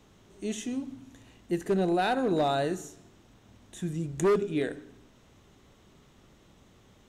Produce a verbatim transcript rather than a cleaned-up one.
issue, it's going to lateralize to the good ear.